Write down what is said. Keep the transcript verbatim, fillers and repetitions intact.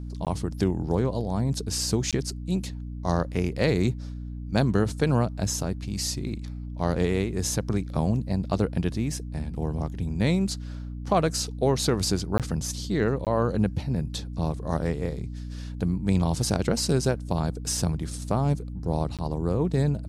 offered through Royal Alliance Associates Incorporated, R A A, member FINRA S I P C. R A A is separately owned, and other entities and or marketing names, products, or services referenced here are independent of R A A. The main office address is at five seventy-five Broad Hollow Road in